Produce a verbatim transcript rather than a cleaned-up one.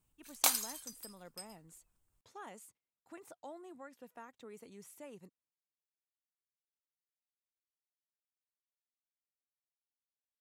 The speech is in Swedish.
percent less than similar brands. Plus, Quince only works with factories that use safe and